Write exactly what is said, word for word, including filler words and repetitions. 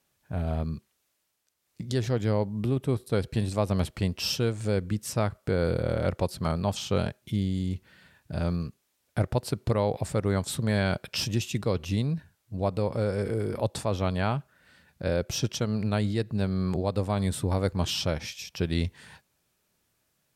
Jeśli chodzi o Bluetooth, to jest pięć dwa zamiast pięć trzy w Beatsach. AirPodsy mają nowsze i AirPodsy Pro oferują w sumie trzydzieści godzin łado- odtwarzania, przy czym na jednym ładowaniu słuchawek masz sześć, czyli